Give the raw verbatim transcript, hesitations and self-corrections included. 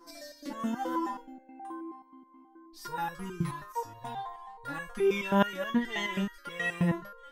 Sabi at sila, napiayan